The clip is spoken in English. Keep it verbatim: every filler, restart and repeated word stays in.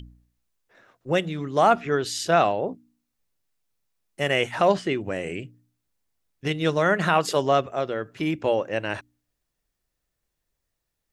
When you love yourself in a healthy way, then you learn how to love other people in a